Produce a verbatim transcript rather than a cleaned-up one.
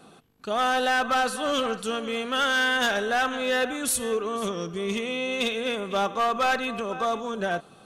قال بصرت بما لم يبصروا به فقبضت قبضة